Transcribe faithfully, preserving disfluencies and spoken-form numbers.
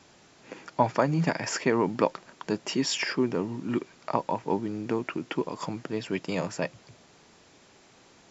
on finding their escape route blocked the thieves threw the loot out of A window to two accomplices waiting outside